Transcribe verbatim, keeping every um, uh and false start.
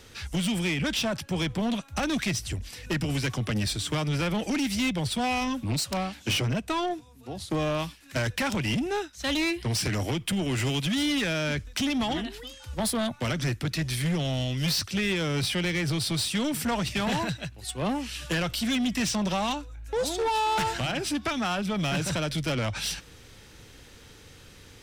Vous ouvrez le chat pour répondre à nos questions. Et pour vous accompagner ce soir, nous avons Olivier, bonsoir. Bonsoir. Jonathan. Bonsoir. Euh, Caroline. Salut. Donc c'est le retour aujourd'hui. Euh, Clément. Bonsoir. Voilà, que vous avez peut-être vu en musclé euh, sur les réseaux sociaux. Florian. Bonsoir. Et alors, qui veut imiter Sandra? Bonsoir. Ouais, c'est pas mal, pas mal. Elle sera là tout à l'heure.